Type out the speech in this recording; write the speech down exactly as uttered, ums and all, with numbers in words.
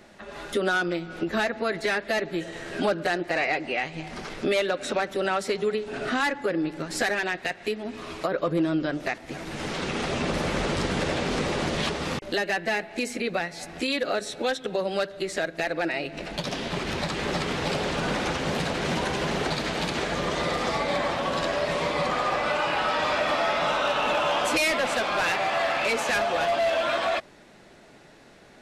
चुनाव में घर पर जाकर भी मतदान कराया गया है। मैं लोकसभा चुनाव से जुड़ी हर कर्मी को सराहना करती हूं और अभिनंदन करती हूं। लगातार तीसरी बार स्थिर और स्पष्ट बहुमत की सरकार बनाई है। छह दशक बाद ऐसा हुआ।